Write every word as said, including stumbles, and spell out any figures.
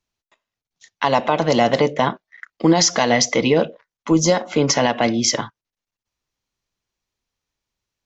A la part de la dreta, una escala exterior puja fins a la pallissa.